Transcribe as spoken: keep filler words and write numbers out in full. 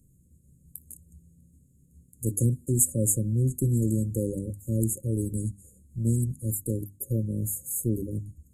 The campus has a multi-million dollar ice arena named after Thomas Sullivan.